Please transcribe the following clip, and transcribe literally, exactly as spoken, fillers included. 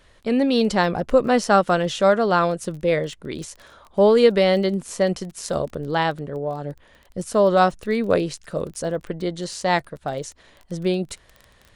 In the meantime, I put myself on a short allowance of bear's grease, wholly abandoned scented soap and lavender water, and sold off three waistcoats at a prodigious sacrifice, as being too